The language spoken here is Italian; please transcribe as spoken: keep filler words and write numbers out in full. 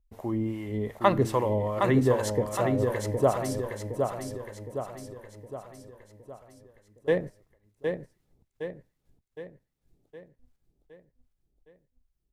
cui anche solo ridere, scherzare, organizzarsi, organizzarsi, organizzarsi, organizzarsi, organizzarsi.